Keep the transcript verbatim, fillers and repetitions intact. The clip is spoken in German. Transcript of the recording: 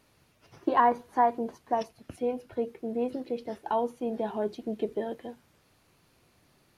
Die Eiszeiten des Pleistozäns prägten wesentlich das Aussehen der heutigen Gebirge.